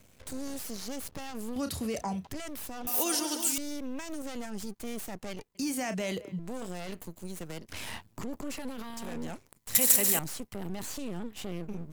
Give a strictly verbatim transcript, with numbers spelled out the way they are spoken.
tous, j'espère vous retrouver en pleine forme. Aujourd'hui, ma nouvelle invitée s'appelle Isabelle Borel. Coucou Isabelle. Coucou Chanara. Tu vas bien ? Très très bien. Super, merci. Hein. J'ai